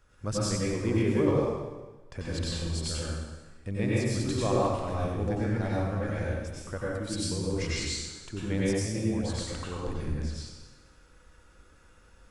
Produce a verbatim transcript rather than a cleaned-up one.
Must make believe they will, Teddy's tone was stern, and Nancy was too occupied holding the paddle in her head as they crept through slow motions to advance any more skeptical opinions.